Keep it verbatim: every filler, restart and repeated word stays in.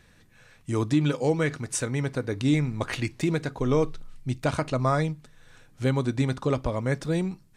יורדים לעומק, מצלמים את הדגים, מקליטים את הקולות מתחת למים, ומודדים את כל הפרמטרים,